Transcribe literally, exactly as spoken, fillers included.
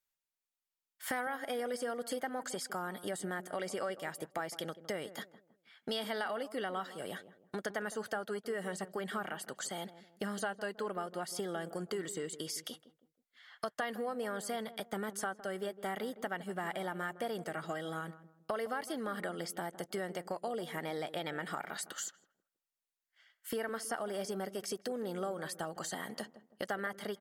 Farah ei olisi ollut siitä moksiskaan, jos Matt olisi oikeasti paiskinut töitä. Miehellä oli kyllä lahjoja, mutta tämä suhtautui työhönsä kuin harrastukseen, johon saattoi turvautua silloin, kun tylsyys iski. Ottaen huomioon sen, että Matt saattoi viettää riittävän hyvää elämää perintörahoillaan, oli varsin mahdollista, että työnteko oli hänelle enemmän harrastus. Firmassa oli esimerkiksi tunnin lounastaukosääntö, jota Matt rikki